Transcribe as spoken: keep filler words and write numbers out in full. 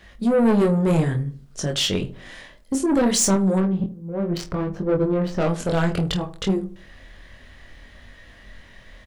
"You are a young man," said she. "Isn't there some one more responsible than yourself that I can talk to?"